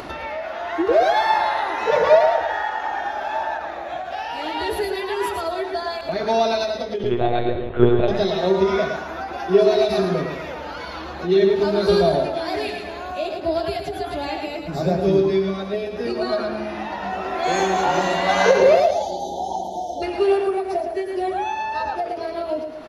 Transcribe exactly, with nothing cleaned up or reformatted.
भाई वो वाला गाना तो चला रहा हूँ, ठीक है, ये वाला सुन लो, ये भी तुमने सुना हो। अरे एक बहुत ही अच्छा सा ट्रैक है, हम तो दीवाने दीवाने, बिल्कुल पूरा छत्तीसगढ़ आपका दीवाना हो।